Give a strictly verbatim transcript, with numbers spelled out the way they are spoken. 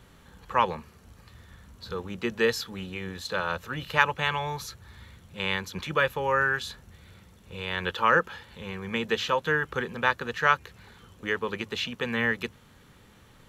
problem. So we did this, we used uh, three cattle panels and some two by fours and a tarp, and we made this shelter, put it in the back of the truck. We were able to get the sheep in there, get